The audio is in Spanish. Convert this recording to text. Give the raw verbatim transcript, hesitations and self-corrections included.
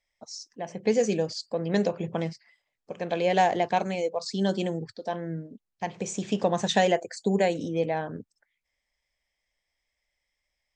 las especias y los condimentos que les pones. Porque en realidad la, la carne de porcino tiene un gusto tan, tan específico, más allá de la textura y de la,